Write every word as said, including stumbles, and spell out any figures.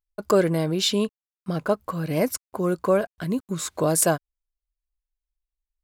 ह्या करण्याविशीं म्हाका खरेंच कळकळ आनी हुस्को आसा.